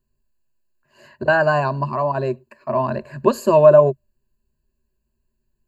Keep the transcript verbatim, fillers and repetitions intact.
لا لا يا عم، حرام عليك حرام عليك. بص هو لو